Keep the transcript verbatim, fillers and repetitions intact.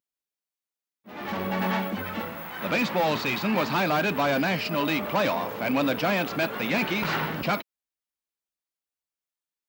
The baseball season was highlighted by a National League playoff, and when the Giants met the Yankees, Chuck